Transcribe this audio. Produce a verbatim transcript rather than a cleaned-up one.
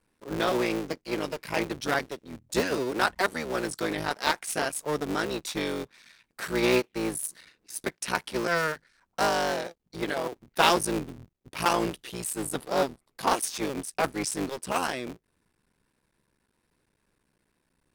knowing the, you know, the kind of drag that you do, not everyone is going to have access or the money to create these spectacular, uh, you know, thousand pound pieces of, of costumes every single time.